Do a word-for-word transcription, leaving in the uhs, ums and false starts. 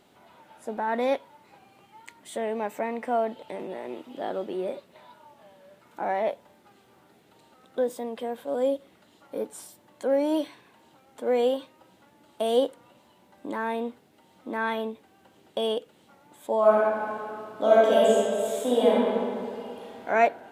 That's about it. Show you my friend code, and then that'll be it. Alright, listen carefully. It's three, three, eight, nine, nine, eight, four, lowercase c m. Alright.